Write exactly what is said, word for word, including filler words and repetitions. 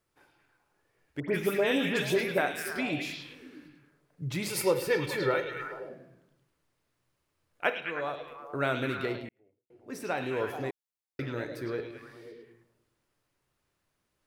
Because the man who just gave that speech, Jesus loves him too, right? I didn't grow up around many gay people, at least that I knew of, maybe ignorant to it.